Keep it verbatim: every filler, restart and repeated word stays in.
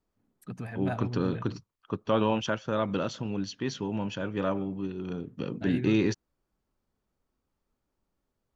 كنت بحبها قوي وكنت برضه اللعبة. كنت كنت تقعد وهو مش عارف يلعب بالاسهم والسبيس، وهما مش عارف يلعبوا ب- ب- ايوه بالاي اس.